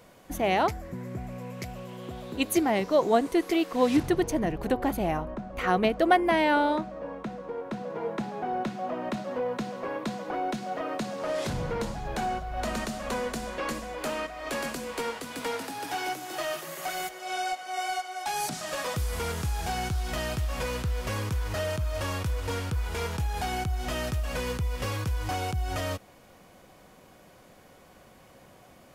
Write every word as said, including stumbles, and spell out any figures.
하세요. 잊지 말고 원 투 쓰리 고 유튜브 채널을 구독하세요. 다음에 또 만나요.